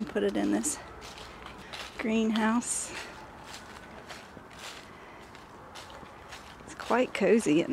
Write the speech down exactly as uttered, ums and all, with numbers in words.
Put it in this greenhouse. It's quite cozy in